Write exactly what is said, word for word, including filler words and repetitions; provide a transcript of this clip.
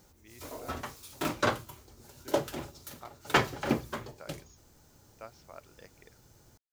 Das war lecker.